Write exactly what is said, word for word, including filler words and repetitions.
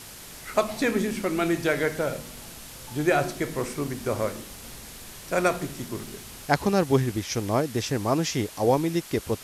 সবচেয়ে বেশি সম্মানের জায়গাটা যদি আজকে প্রশ্নবিদ্ধ হয় তাহলে আপনি কি করবেন? এখন আর বহির্বিশ্ব নয়, দেশের মানুষই আওয়ামী লীগকে